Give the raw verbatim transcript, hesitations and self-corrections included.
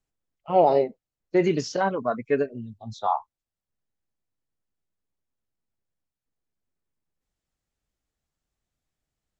اه يعني ابتدي بالسهل وبعد كده يبقى صعب.